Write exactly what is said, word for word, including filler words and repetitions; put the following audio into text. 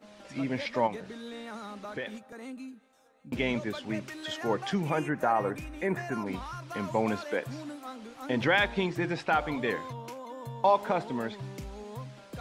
It's even stronger. Bet game this week to score two hundred dollars instantly in bonus bets. And DraftKings isn't stopping there. All customers